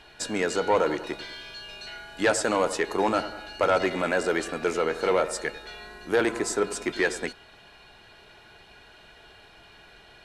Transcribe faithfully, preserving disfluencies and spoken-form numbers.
smije zaboraviti. Jasenovac je kruna, paradigma nezavisne države Hrvatske, veliki srpski pjesnik.